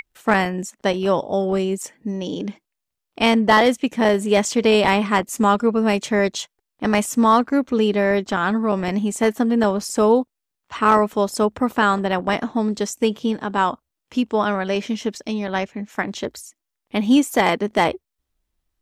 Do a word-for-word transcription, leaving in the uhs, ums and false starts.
friends that you'll always need. And that is because yesterday I had small group with my church, and my small group leader, John Roman, he said something that was so powerful, so profound, that I went home just thinking about people and relationships in your life and friendships. And he said that